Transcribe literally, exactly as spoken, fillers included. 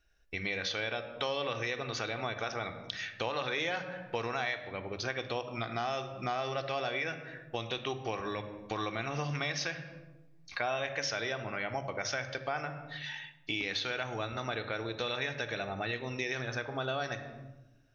Y mira, eso era todos los días cuando salíamos de clase. Bueno, todos los días por una época, porque tú sabes que todo, na- nada, nada dura toda la vida. Ponte tú por lo, por lo menos dos meses, cada vez que salíamos, nos íbamos para casa de este pana. Y eso era jugando a Mario Kart Wii todos los días hasta que la mamá llegó un día y dijo, mira, ¿sabes cómo es la vaina?